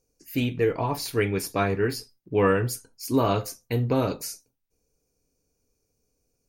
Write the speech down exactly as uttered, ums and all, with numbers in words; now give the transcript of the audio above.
feed their offspring with spiders, worms, slugs, and bugs.